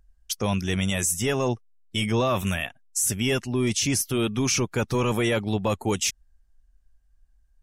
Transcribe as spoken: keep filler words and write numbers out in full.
что он для меня сделал, и главное, светлую чистую душу которого я глубоко чту.